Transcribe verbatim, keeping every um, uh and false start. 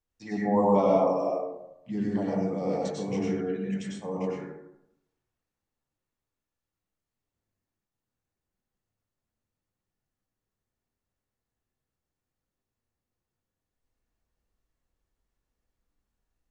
hear more about uh, your kind of uh, exposure and interest in poetry.